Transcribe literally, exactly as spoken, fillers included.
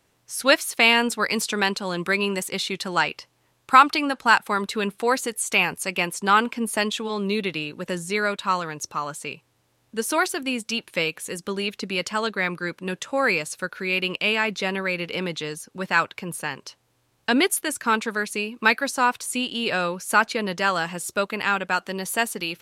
Swift's fans were instrumental in bringing this issue to light, prompting the platform to enforce its stance against non-consensual nudity with a zero-tolerance policy. The source of these deepfakes is believed to be a Telegram group notorious for creating A I-generated images without consent. Amidst this controversy, Microsoft C E O Satya Nadella has spoken out about the necessity